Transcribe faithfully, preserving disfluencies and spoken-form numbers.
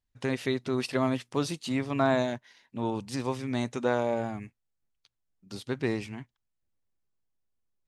tem um efeito extremamente positivo na, no desenvolvimento da, dos bebês, né?